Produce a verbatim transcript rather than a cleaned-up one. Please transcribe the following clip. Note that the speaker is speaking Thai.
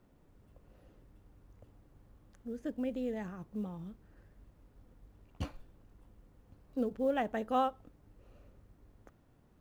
รู้สึกไม่ดีเลยค่ะคุณหมอหนูพูดอะไรไปก็